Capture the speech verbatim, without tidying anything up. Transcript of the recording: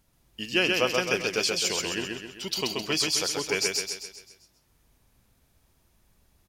Il y a une vingtaine d'habitations sur l'île, toutes regroupées sur sa côte est.